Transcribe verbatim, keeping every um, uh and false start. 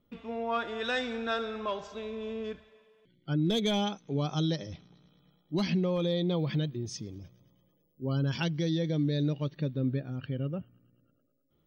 وإلينا المصير النجا والله وحنا لينا وحنا دينسينا وانا حق يجا ميل نقط كدم بآخرة